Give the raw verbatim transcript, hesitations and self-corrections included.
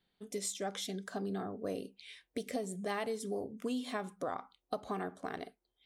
destruction coming our way, because that is what we have brought upon our planet.